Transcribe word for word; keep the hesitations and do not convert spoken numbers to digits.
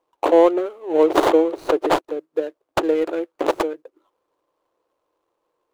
Horner also suggested that the playwright said,